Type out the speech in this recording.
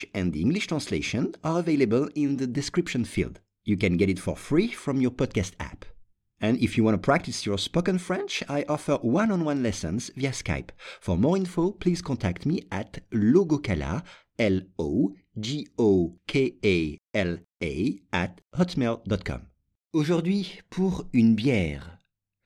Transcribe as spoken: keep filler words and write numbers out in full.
and the English translation are available in the description field. You can get it for free from your podcast app. And if you want to practice your spoken French, I offer one-on-one lessons via Skype. For more info, please contact me at logokala, L O G O K A L A, at hotmail dot com. Aujourd'hui, pour une bière.